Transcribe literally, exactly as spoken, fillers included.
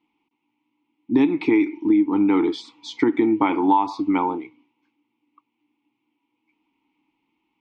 Ned and Kate leave unnoticed, stricken by the loss of Melanie.